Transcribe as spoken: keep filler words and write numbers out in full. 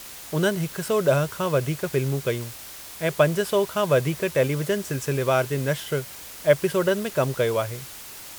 उन्हनि हिक सौ ॾह खां वधीक फ़िल्मूं कयूं ऐं पंज सौ खां वधीक टेलीविज़न सिलसिलेवार जे नश्र एपिसोडनि में कमु कयो आहे।